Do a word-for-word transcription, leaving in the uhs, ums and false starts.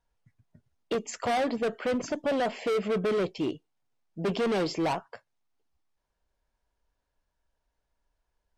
It's called the principle of favorability, beginner's luck.